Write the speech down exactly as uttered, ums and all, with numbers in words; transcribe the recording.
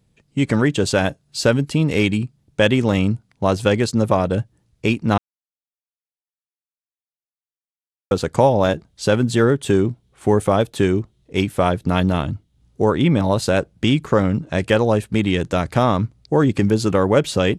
You can reach us at seventeen eighty Betty Lane, Las Vegas, Nevada, eight nine. Give us a call at seven zero two, four five two, eight five nine nine or email us at b crone at get a life media dot com, or you can visit our website